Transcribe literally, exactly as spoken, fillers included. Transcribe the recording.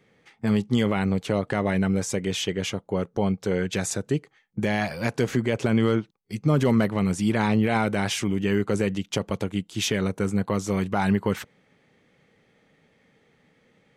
amit nyilván, hogyha a Kawhi nem lesz egészséges, akkor pont jazzhetik, de ettől függetlenül itt nagyon megvan az irány, ráadásul ugye ők az egyik csapat, akik kísérleteznek azzal, hogy bármikor